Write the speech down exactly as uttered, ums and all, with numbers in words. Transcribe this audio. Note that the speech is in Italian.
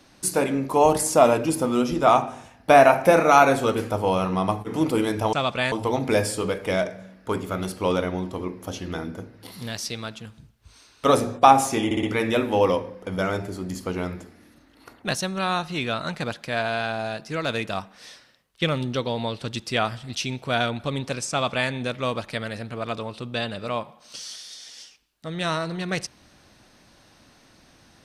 giusta rincorsa, la giusta velocità per atterrare sulla piattaforma, ma a quel punto diventa molto complesso perché poi ti fanno esplodere molto facilmente. Eh sì, immagino. Però se passi e li riprendi al volo è veramente soddisfacente. Beh, sembra figa, anche perché, ti dirò la verità, io non gioco molto a G T A, il cinque un po' mi interessava prenderlo perché me ne hai sempre parlato molto bene, però non mi ha, non mi ha mai